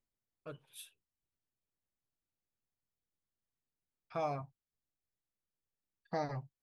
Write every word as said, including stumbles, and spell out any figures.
अच्छा। हाँ हाँ